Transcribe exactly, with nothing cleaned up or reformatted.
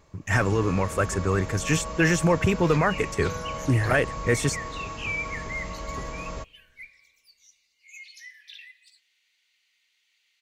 have a little bit more flexibility because just there's just more people to market to, yeah. right? It's just.